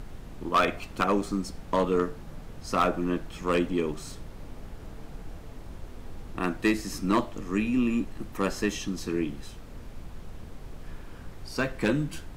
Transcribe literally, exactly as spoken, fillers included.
like thousands other Cybernet radios. And this is not really a precision series. Second,